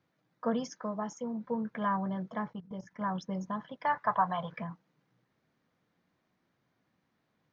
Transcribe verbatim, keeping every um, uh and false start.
Corisco va ser un punt clau en el tràfic d'esclaus des d'Àfrica cap a Amèrica.